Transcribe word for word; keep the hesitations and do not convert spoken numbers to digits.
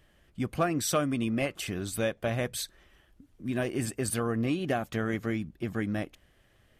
You're playing so many matches that perhaps, you know, is is there a need after every every match